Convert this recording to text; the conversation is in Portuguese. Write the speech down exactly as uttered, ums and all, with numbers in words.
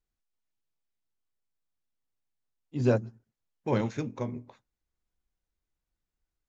Exato. Bom, é um filme cómico.